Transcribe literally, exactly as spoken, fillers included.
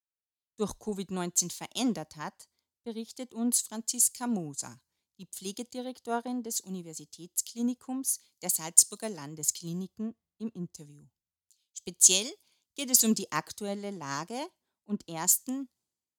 durch Covid neunzehn verändert hat, berichtet uns Franziska Moser, die Pflegedirektorin des Universitätsklinikums der Salzburger Landeskliniken, im Interview. Speziell geht es um die aktuelle Lage und ersten